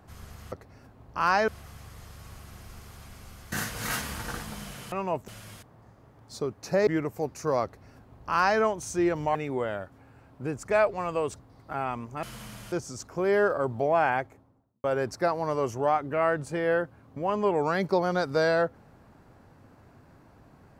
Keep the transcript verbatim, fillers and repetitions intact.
I, I don't know if, so take beautiful truck. I don't see them anywhere that's got one of those, um, this is clear or black, but it's got one of those rock guards here. One little wrinkle in it there.